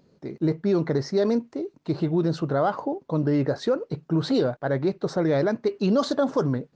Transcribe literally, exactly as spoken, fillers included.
Les pido encarecidamente que ejecuten su trabajo con dedicación exclusiva para que esto salga adelante y no se transforme